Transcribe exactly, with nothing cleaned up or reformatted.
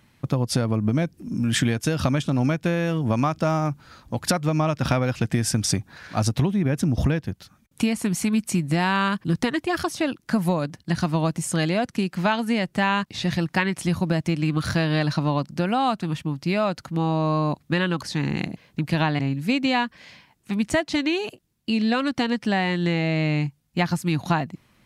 אתה רוצה, אבל באמת, בשביל לייצר חמש ננומטר ומטה, או קצת ומעלה, אתה חייב ללכת ל-טי אס אם סי. אז התלות היא בעצם מוחלטת. טי אס אם סי מצידה נותנת יחס של כבוד לחברות ישראליות, כי היא כבר זיהתה שחלקן הצליחו בעתיד להימכר לחברות גדולות ומשמעותיות, כמו מלאנוקס שנמכרה לאינווידיה, ומצד שני, היא לא נותנת להן יחס מיוחד.